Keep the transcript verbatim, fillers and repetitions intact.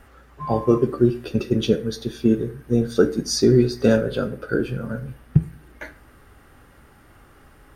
Although the Greek contingent was defeated, they inflicted serious damage on the Persian army.